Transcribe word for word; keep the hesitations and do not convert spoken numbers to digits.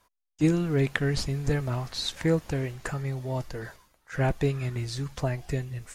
Gill rakers in their mouths filter incoming water, trapping any zooplankton in